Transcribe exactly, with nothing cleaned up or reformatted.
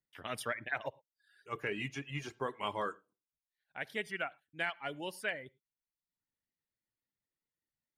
restaurants right now. Okay, you ju- you just broke my heart. I kid you not. Now, I will say,